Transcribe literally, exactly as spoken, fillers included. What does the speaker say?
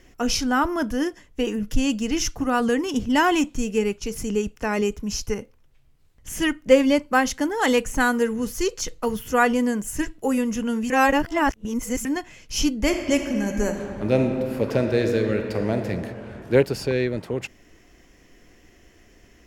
aşılanmadığı ve ülkeye giriş kurallarını ihlal ettiği gerekçesiyle iptal etmişti. Sırp Devlet Başkanı Aleksandar Vučić, Avustralya'nın Sırp oyuncunun virara hlasını şiddetle kınadı. And then for ten days they were tormenting. There to say even torture.